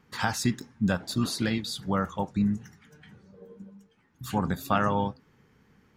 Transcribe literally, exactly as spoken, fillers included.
has it that two slaves were hoping for the Pharaoh